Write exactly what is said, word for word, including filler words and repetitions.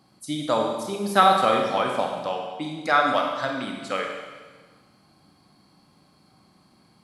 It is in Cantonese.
知道尖沙咀海防道邊間雲吞麵最